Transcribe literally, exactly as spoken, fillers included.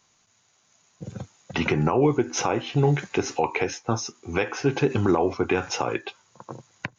Die genaue Bezeichnung des Orchesters wechselte im Laufe der Zeit.